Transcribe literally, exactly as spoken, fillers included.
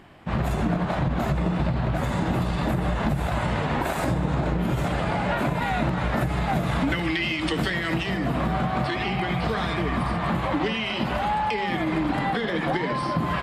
No need for FAMU to even try this. We invented this.